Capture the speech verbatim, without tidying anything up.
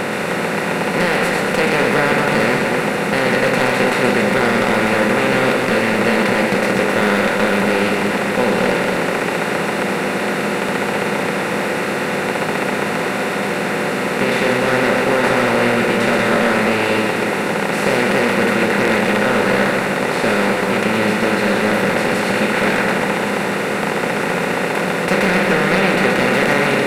Next, take a brown pen and attach it to the crown on the arena and then connect it to the crown on the folder. They should line up horizontally with each other on the same pins that we created earlier, so you can use those as references to keep track. To connect the remaining two pins, you're going to need